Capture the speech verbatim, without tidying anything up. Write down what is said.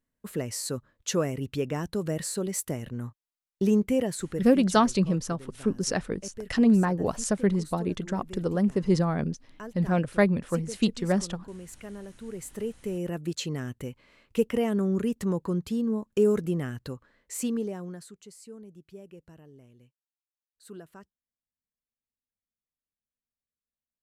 flesso, cioè ripiegato verso l'esterno. Without exhausting himself with fruitless efforts, the cunning Magua suffered his body to drop to the length of his arms and found a fragment for his feet to rest on. Come scanalature strette e ravvicinate, che creano un ritmo continuo e ordinato, simile a una successione di pieghe parallele. Sulla faccia